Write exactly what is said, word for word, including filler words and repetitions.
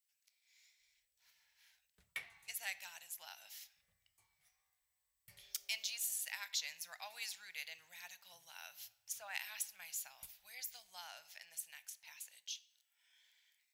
is that God is love. And Jesus' actions were always rooted in radical love. So I asked myself, where's the love in this next passage?